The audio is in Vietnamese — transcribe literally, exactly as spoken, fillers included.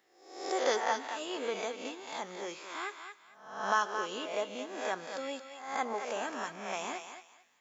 Tự thấy mình đã biến thành người khác. Ma quỷ đã biến nhầm tôi thành một kẻ mạnh mẽ.